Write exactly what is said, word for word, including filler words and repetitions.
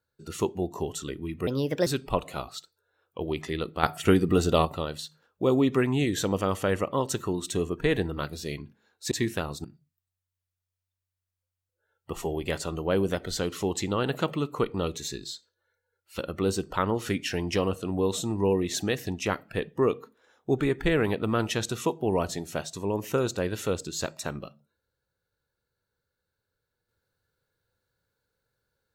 The Football Quarterly, we bring you the Blizzard podcast, a weekly look back through the Blizzard archives, where we bring you some of our favourite articles to have appeared in the magazine since two thousand. Before we get underway with episode forty-nine, a couple of quick notices. For a Blizzard panel featuring Jonathan Wilson, Rory Smith and Jack Pitt-Brooke will be appearing at the Manchester Football Writing Festival on Thursday the first of September.